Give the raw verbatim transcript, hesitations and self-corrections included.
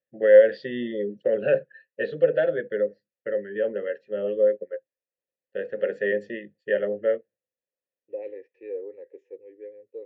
Voy a ver si son las es súper tarde, pero pero me dio hambre, a ver si me hago algo de comer. Entonces, ¿te parece bien si si hablamos luego? Dale, sí, de una, que estés muy bien entonces.